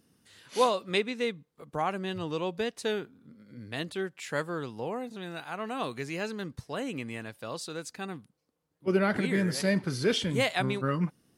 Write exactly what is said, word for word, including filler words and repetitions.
Well, maybe they brought him in a little bit to mentor Trevor Lawrence. I mean, I don't know, because he hasn't been playing in the N F L, so that's kind of Well, they're not going to be in the same position. Yeah, I mean, room.